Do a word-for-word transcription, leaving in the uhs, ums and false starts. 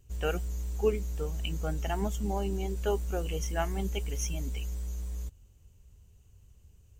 sector culto encontramos un movimiento progresivamente creciente.